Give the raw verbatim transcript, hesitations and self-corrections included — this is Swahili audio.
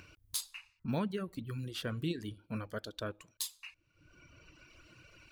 Moja ukijumlisha mbili unapata tatu.